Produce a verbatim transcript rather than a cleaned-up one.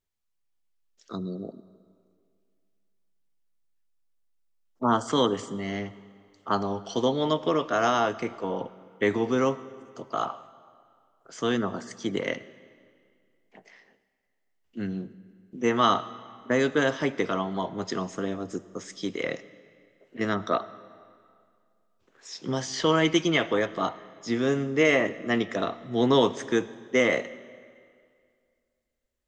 あのまあ、そうですね。あの、子供の頃から結構レゴブロックとか、そういうのが好きで、うん。で、まあ、大学入ってからもまあもちろんそれはずっと好きで、で、なんか、まあ、将来的にはこうやっぱ自分で何かものを作って